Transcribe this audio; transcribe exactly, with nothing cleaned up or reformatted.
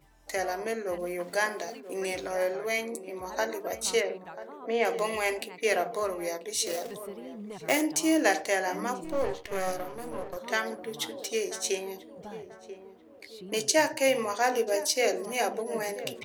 tela me logo Uganda ing'elo lweny i mahali bachiel mia bong'wen ki piero aboro wi abichiel. En tie la tela mapol twero me moko tam duchu tie i chinye. Ni chake i mahali bachiel mia bong'wen ki